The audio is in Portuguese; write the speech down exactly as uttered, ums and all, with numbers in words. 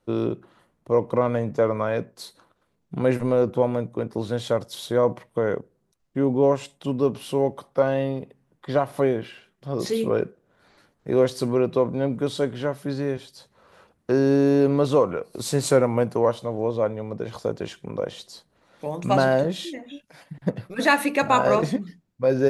eh, procurar na internet, mesmo atualmente com a inteligência artificial, porque eu gosto da pessoa que tem, que já fez, estás a Sim. perceber? Eu gosto de saber a tua opinião porque eu sei que já fizeste. Eh, mas olha, sinceramente, eu acho que não vou usar nenhuma das receitas que me deste. Pronto, faz o que tu Mas, quiseres. Mas já fica para a mas, próxima. mas é